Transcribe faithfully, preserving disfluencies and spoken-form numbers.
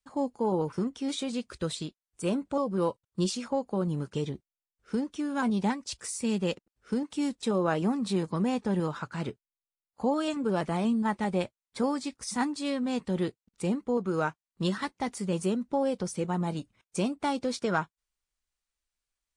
方向を墳丘主軸とし、前方部を西方向に向ける。墳丘は二段築成で、墳丘長はよんじゅうごメートルを測る。後円部は楕円型で、長軸さんじゅうメートル、前方部は未発達で前方へと狭まり、全体としては、